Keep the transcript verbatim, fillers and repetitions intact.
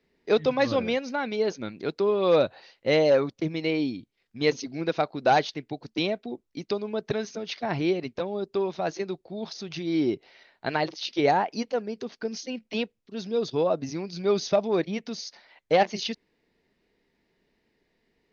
Eu E tô mais ou agora? menos na mesma. Eu tô, é, eu terminei minha segunda faculdade tem pouco tempo e tô numa transição de carreira. Então eu tô fazendo curso de análise de Q A e também tô ficando sem tempo para os meus hobbies. E um dos meus favoritos é assistir